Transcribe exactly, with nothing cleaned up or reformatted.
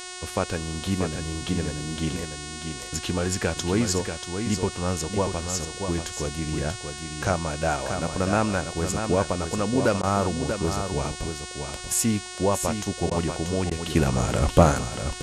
kufuata nyingine na nyingine na nyingine na nyingine. Zikimalizika hatua hizo, ndipo tunaanza kuwapa sasa kwetu kwa ajili ya kama dawa. Na kuna namna ya kuweza kuwapa na kuna muda maalum kuweza kuwapa. Si kuwapa tu kwa moja kwa moja kila mara. Hapana.